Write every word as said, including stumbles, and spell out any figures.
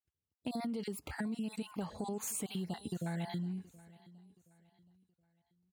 and it is permeating the whole city that you are in.